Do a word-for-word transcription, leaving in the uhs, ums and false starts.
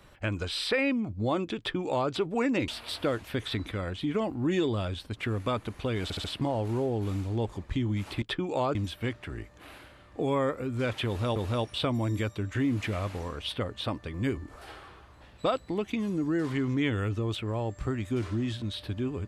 and the same one to two odds of winning. Start fixing cars. You don't realize that you're about to play a small role in the local Pee Wee team two odds victory, or that you'll help, help someone get their dream job or start something new. But looking in the rearview mirror, those are all pretty good reasons to do it.